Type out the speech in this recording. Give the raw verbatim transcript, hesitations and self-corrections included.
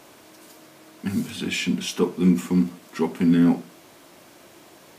in position to stop them from dropping out.